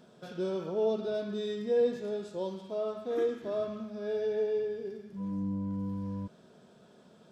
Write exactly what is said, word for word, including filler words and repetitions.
De woorden die Jezus ons gegeven heeft.